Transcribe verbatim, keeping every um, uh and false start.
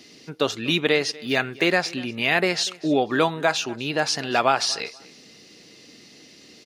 libres y anteras lineares u oblongas unidas en la base.